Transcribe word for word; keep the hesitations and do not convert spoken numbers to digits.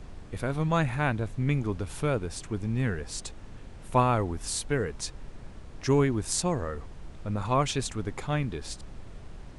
If ever my hand hath mingled the furthest with the nearest, fire with spirit, joy with sorrow, and the harshest with the kindest,